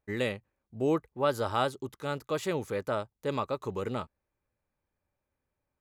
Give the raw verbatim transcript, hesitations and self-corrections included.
व्हडलें, बोट वा जहाज उदकांत कशें उफेंता तें म्हाका खबर ना.